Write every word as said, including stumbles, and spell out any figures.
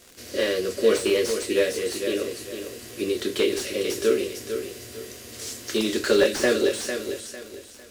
And of course the answer to that is, you know, you need to get your head dirty. You need to collect samples.